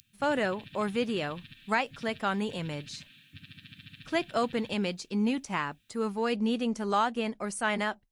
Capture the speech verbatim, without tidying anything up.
photo, or video, right-click on the image. Click Open Image in New tab to avoid needing to log in or sign up